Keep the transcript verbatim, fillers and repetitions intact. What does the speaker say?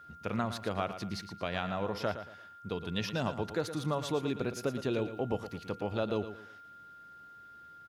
trnavského arcibiskupa Jána Oroša. Do dnešného podcastu sme oslovili predstaviteľov oboch týchto pohľadov.